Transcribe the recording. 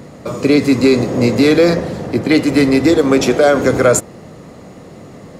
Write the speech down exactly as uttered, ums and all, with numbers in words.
Третий день недели, и третий день недели мы читаем как раз